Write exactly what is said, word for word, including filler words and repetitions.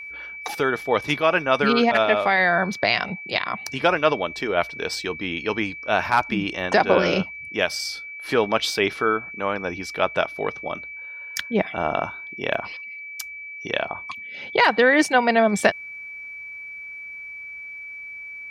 third or fourth. He got another. He had uh, a firearms ban. Yeah. He got another one too after this. You'll be you'll be uh, happy and doubly. Uh, yes, feel much safer knowing that he's got that fourth one. Yeah. Uh, yeah. Yeah. Yeah. There is no minimum sentence.